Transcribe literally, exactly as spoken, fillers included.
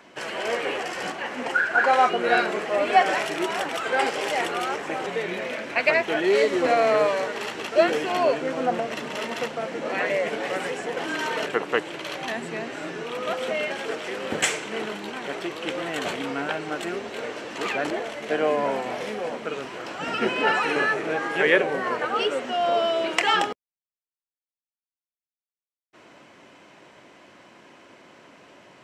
Agak eso. Perfecto. Gracias. ¿Caché que tiene la misma al Mateo? Dale, pero... Perdón. Javier. ¡Listo!